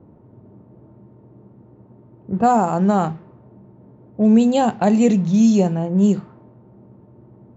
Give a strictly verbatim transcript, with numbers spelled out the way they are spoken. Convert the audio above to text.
Да, она. У меня аллергия на них.